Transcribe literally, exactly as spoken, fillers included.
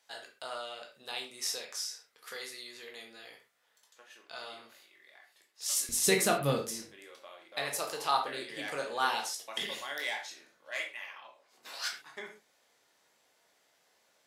at uh ninety-six. Crazy username there. Special video um, you react to. Six upvotes. Video about you. And it's up the top, and he, he put it last. Let's put my reaction right now.